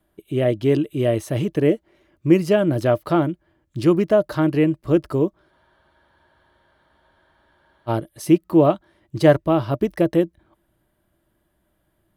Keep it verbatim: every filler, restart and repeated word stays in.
ᱮᱭᱟᱭᱜᱮᱞ ᱮᱭᱟᱭ ᱥᱟᱹᱦᱤᱛ ᱨᱮ ᱢᱤᱨᱡᱟ ᱱᱟᱡᱟᱯᱷ ᱠᱷᱟᱱ, ᱡᱚᱵᱤᱛᱟ ᱠᱷᱟᱱ ᱨᱮᱱ ᱯᱷᱟᱹᱫᱽ ᱠᱚ ᱟᱨ ᱥᱤᱠᱷ ᱠᱚᱣᱟᱜ ᱡᱟᱨᱯᱟ ᱦᱟᱹᱯᱤᱫ ᱠᱟᱛᱮ